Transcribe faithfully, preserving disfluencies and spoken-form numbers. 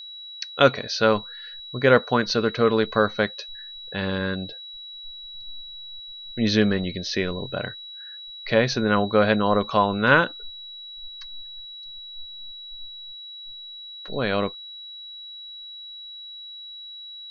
Okay, so we'll get our points so they're totally perfect, and when you zoom in you can see it a little better. Okay, so then I will go ahead and auto column that. Boy, auto